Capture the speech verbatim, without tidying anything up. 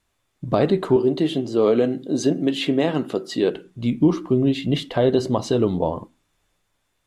Beide korinthischen Säulen sind mit Chimären verziert, die ursprünglich nicht Teil des Macellum waren.